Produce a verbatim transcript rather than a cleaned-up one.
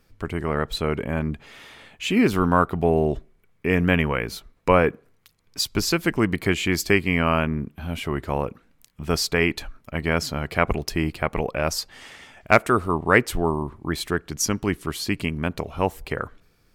particular episode, and she is remarkable in many ways, but specifically because she's taking on, how shall we call it, the state, I guess, uh, capital T, capital S, after her rights were restricted simply for seeking mental health care.